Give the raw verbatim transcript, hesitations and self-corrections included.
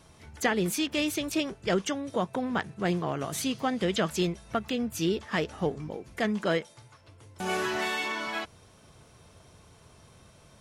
澤連斯基聲稱有中國公民為俄羅斯軍隊作戰，北京指係毫無根據。